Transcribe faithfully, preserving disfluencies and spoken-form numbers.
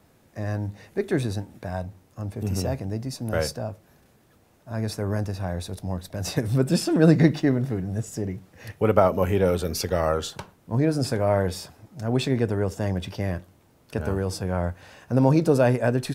And Victor's isn't bad on fifty-second. Mm-hmm. They do some nice right. stuff. I guess their rent is higher, so it's more expensive. But there's some really good Cuban food in this city. What about mojitos and cigars? Mojitos and cigars. I wish I could get the real thing, but you can't get yeah. the real cigar. And the mojitos, I, they're too